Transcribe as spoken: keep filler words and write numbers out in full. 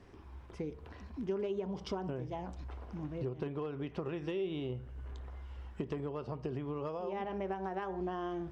Sí, yo leía mucho antes, sí. ya. Ver, yo tengo el Víctor Rite y, y tengo bastantes libros grabados. Y ahora me van a dar una,